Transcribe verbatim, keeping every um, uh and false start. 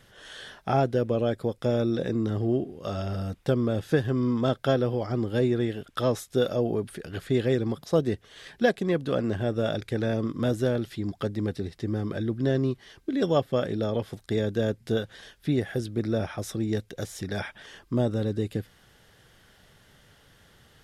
عاد باراك وقال إنه آه تم فهم ما قاله عن غير قصد أو في غير مقصده، لكن يبدو أن هذا الكلام ما زال في مقدمة الاهتمام اللبناني، بالإضافة إلى رفض قيادات في حزب الله حصرية السلاح. ماذا لديك؟